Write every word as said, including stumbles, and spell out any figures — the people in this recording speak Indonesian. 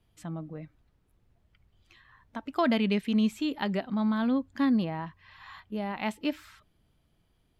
sama gue. Tapi kok dari definisi agak memalukan ya. Ya as if